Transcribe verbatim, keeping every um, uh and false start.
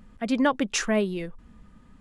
I did not betray you.